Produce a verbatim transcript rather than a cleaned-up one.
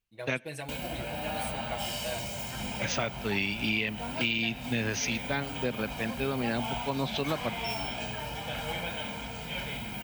Digamos, ya, pensamos también como nuestro capital. Exacto, y, y, y necesitan de repente dominar un poco no solo la parte